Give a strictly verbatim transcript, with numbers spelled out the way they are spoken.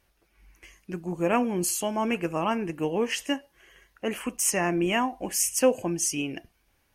Deg ugraw n Ṣṣumam i yeḍran deg ɣuct alef u ttɛemya u setta u xemsin.